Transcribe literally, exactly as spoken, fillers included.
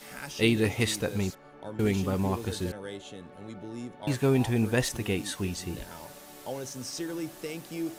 Ada hissed at me, doing by Marcus's. He's going to investigate, sweetie. I want to sincerely thank you